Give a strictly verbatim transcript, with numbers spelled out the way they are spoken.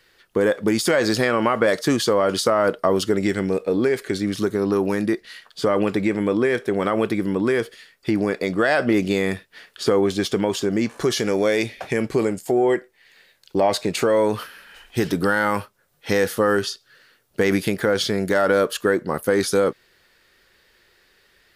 But but he still has his hand on my back, too. So I decided I was going to give him a, a lift because he was looking a little winded. So I went to give him a lift. And when I went to give him a lift, he went and grabbed me again. So it was just the motion of me pushing away, him pulling forward, lost control, hit the ground, head first, baby concussion, got up, scraped my face up.